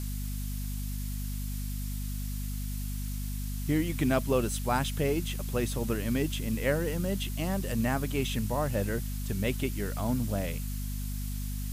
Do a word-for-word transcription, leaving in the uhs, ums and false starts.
Here you can upload a splash page, a placeholder image, an error image, and a navigation bar header to make it your own way.